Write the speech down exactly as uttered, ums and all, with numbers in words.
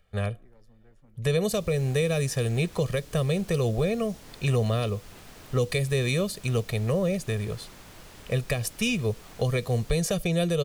Debemos aprender a discernir correctamente lo bueno y lo malo, lo que es de Dios y lo que no es de Dios. El castigo o recompensa final de los